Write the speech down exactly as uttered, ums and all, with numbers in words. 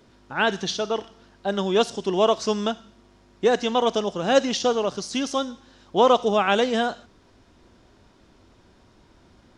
عادة الشجر أنه يسقط الورق ثم يأتي مرة أخرى. هذه الشجرة خصيصا ورقها عليها